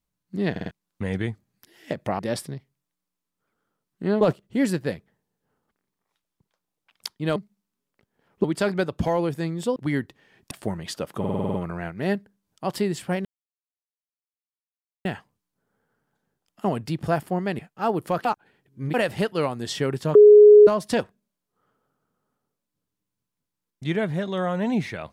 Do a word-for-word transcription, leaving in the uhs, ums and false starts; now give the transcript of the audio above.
Yeah. Maybe. Yeah, probably destiny. You know, look, here's the thing. You know, look, we talked about the parlor thing. There's all weird forming stuff going around, man. I'll tell you this right now. I don't want to deplatform any. I would fuck up. I would have Hitler on this show to talk dolls too. You'd have Hitler on any show.